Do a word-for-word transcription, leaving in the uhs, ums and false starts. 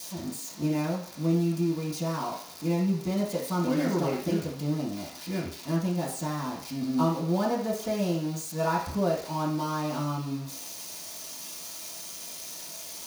You know, when you do reach out, you know, you benefit from it. Well, you never like think of doing it. Yeah. And I think that's sad. Mm-hmm. Um, one of the things that I put on my um,